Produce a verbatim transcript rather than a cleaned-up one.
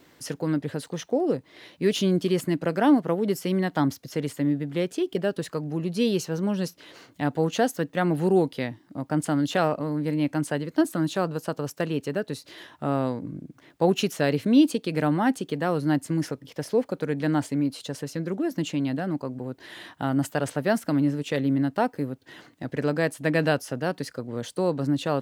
церковно-приходской школы, и очень интересные программы проводятся именно там специалистами библиотеки, да, то есть как бы у людей есть возможность поучаствовать прямо в уроке конца, начала, вернее, конца девятнадцатого, начала двадцатого столетия, да, то есть э, поучиться арифметике, грамматике, да, узнать смысл каких-то слов, которые для нас имеют сейчас совсем другое значение, да, ну как бы вот э, на старославянском они звучали именно так, и вот предлагается догадаться, да, то есть как бы что обозначало